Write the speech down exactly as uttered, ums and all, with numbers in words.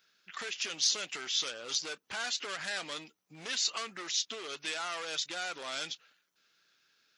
Christian Center says that Pastor Hammond misunderstood the I R S guidelines